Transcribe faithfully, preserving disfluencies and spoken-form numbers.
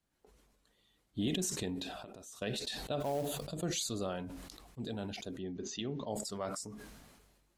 Jedes Kind hat das Recht darauf, erwünscht zu sein und in einer stabilen Beziehung aufzuwachsen.